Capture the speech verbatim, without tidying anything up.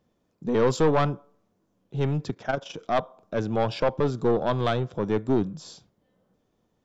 They also want him to catch up as more shoppers go online for their goods.